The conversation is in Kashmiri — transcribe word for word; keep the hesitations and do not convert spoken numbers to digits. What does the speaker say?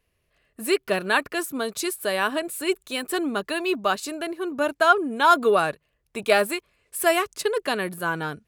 زِ کرناٹکس منٛز چھ سیاحن سۭتۍ کینژن مقٲمی باشندٕن ہنٛد برتاو ناگوار تکیاز سیاح چھنہٕ کننڑ زانان۔